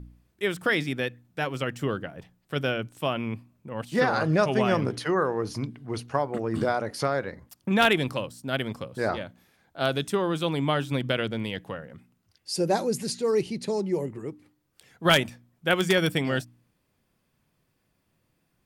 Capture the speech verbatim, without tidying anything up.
it was crazy that that was our tour guide for the fun North Shore. Yeah, nothing Hawaiian. on the tour was was probably that exciting. Not even close. Not even close. Yeah. yeah. Uh, the tour was only marginally better than the aquarium. So that was the story he told your group. Right. That was the other thing where